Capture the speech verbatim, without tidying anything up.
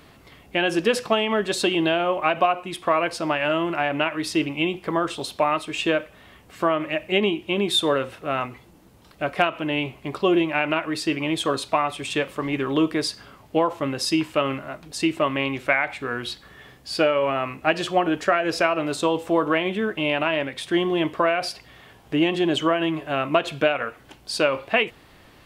And as a disclaimer, just so you know, I bought these products on my own. I am not receiving any commercial sponsorship from any any sort of um, a company, including I'm not receiving any sort of sponsorship from either Lucas or from the Seafoam uh, Seafoam manufacturers. So um, I just wanted to try this out on this old Ford Ranger, and I am extremely impressed. The engine is running uh, much better. So hey,